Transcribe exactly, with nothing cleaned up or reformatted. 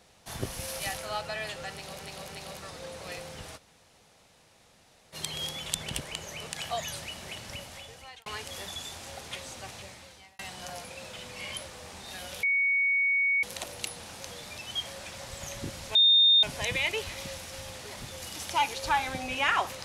Yeah, it's a lot better than bending, opening, opening over with the coin. Oh. This is why I don't like this. It's stuck here. Yeah, and the... Wanna play, Randy? This tiger's tiring me out.